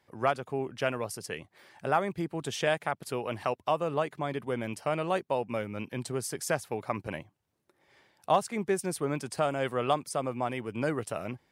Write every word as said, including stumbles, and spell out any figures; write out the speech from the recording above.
Radical generosity, allowing people to share capital and help other like-minded women turn a light bulb moment into a successful company. Asking businesswomen to turn over a lump sum of money with no return